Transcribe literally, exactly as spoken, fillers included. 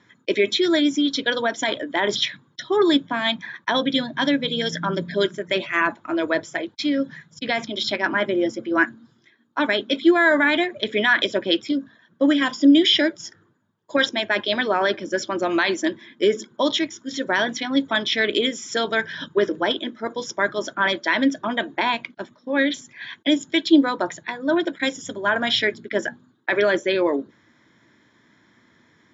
If you're too lazy to go to the website, that is totally fine. I will be doing other videos on the codes that they have on their website too, so you guys can just check out my videos if you want. All right, if you are a rider, if you're not, it's okay too. But we have some new shirts, of course, made by Gamer Lolly, because this one's amazing. It is ultra exclusive Ryland's Family Fun shirt. It is silver with white and purple sparkles on it, diamonds on the back, of course, and it's fifteen Robux. I lowered the prices of a lot of my shirts because I realized they were